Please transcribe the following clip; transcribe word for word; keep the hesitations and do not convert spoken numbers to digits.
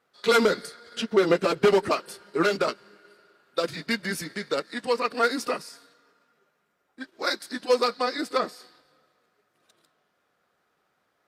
Clement Chukwuemeka, Democrat, rendered that he did this, he did that. It was at my instance. It, wait, it was at my instance.